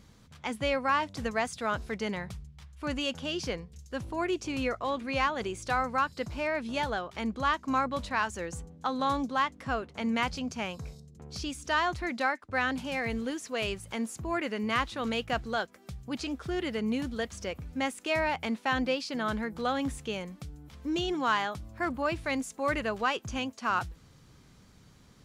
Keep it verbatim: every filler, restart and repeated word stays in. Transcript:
as they arrived to the restaurant for dinner. For the occasion, the forty-two-year-old reality star rocked a pair of yellow and black marble trousers, a long black coat and matching tank. She styled her dark brown hair in loose waves and sported a natural makeup look, which included a nude lipstick, mascara and foundation on her glowing skin. Meanwhile, her boyfriend sported a white tank top,